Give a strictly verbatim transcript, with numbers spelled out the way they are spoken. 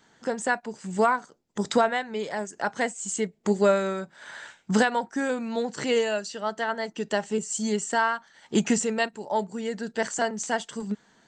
comme ça pour voir pour toi-même, mais as après si c'est pour, heu, vraiment que montrer, heu, sur internet que tu as fait ci et ça et que c'est même pour embrouiller d'autres personnes, ça je trouve